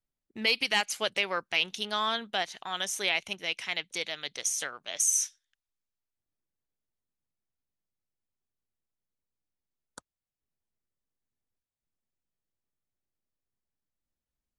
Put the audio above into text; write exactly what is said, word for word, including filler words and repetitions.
Maybe that's what they were banking on, but honestly, I think they kind of did him a disservice.